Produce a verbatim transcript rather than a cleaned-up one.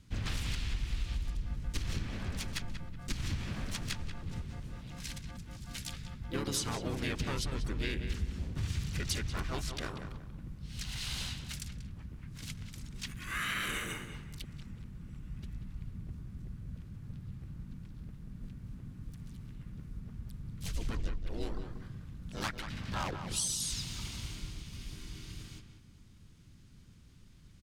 Notice how only a plasma grenade can take my health down. Open the door like a mouse.